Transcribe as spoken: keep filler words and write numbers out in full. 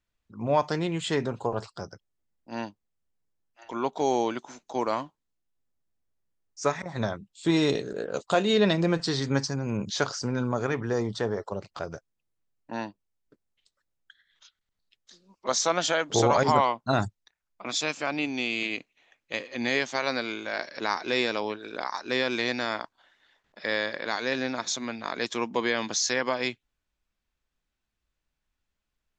المواطنين يشاهدون كرة القدم. إمم. كلّكم ليكم في الكورة ها؟ صحيح نعم. في قليلًا عندما تجد مثلًا شخص من المغرب لا يتابع كرة القدم. إمم. بس أنا شايف وهو أيضًا بصراحة آه. أنا شايف يعني إن آآ إن هي فعلًا ال العقلية لو العقلية اللي هنا آآ العقلية اللي هنا أحسن من عقلية أوروبا بيًا، بس هي بقى إيه